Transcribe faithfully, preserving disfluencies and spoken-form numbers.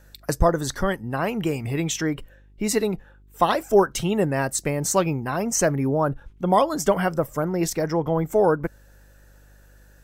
As part of his current nine-game hitting streak, he's hitting five fourteen in that span, slugging nine seventy-one. The Marlins don't have the friendliest schedule going forward, but